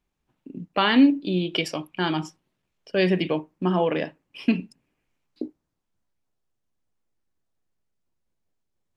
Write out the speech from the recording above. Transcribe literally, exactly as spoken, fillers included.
Pan y queso, nada más. Soy de ese tipo, más aburrida.